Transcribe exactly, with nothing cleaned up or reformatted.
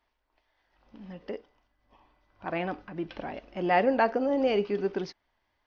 എന്നിട്ട് പറയണം അഭിപ്രായം. എല്ലാവരും ഉണ്ടാക്കുന്നത് തന്നെയായിരിക്കും ഇത് തൃശ്ശൂർ